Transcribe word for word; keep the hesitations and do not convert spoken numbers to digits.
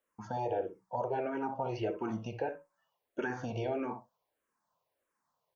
Federal, órgano de la policía política, prefirió no